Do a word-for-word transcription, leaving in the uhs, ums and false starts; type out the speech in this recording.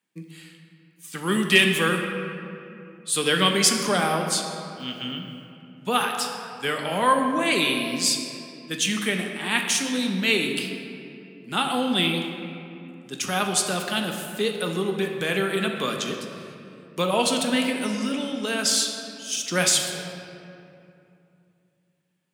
through Denver, so there are going to be some crowds. Mm-hmm. But there are ways that you can actually make not only the travel stuff kind of fit a little bit better in a budget, but also to make it a little less stressful.